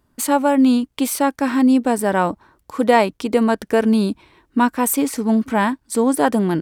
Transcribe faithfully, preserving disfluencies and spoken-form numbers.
पेशावारनि किस्सा कहानी बाजाराव खुदाइ खिदमतगरनि माखासे सुबुंफ्रा ज' जादोंमोन।